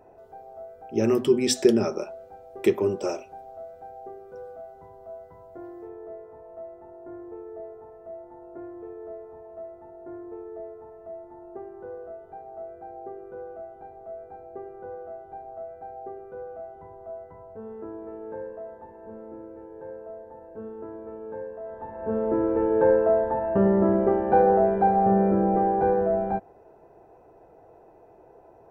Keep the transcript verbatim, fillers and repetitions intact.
Ya no tuviste nada que contar.